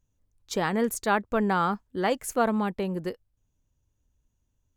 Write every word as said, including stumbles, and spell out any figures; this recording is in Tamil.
சேனல் ஸ்டார்ட் பண்ணா லைக்ஸ் வர மாட்டேங்குது.